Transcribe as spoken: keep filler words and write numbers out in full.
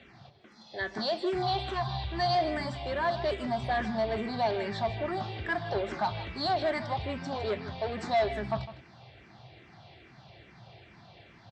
На третьем месте нарезанная спиралька и насаженные на деревянные шампуры картошка. Ее жарят во фритюре. Получаются фактуры.